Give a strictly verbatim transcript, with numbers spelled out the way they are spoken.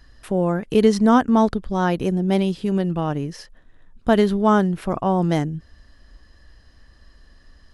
For it is not multiplied in the many human bodies, but is one for all men.